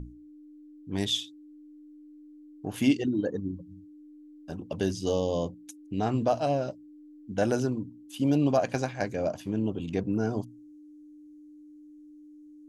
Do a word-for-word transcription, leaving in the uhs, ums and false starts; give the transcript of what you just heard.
ماشي. وفي ال ال ال- بالظبط. نان بقى، ده لازم في منه بقى كذا حاجة بقى، في منه بالجبنة.